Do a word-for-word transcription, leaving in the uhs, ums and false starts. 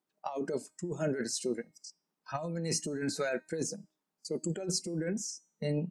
out of two hundred students. How many students were present? So total students in